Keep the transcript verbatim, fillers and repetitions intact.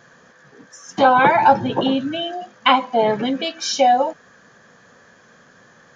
Star of the evening at the Olympic show.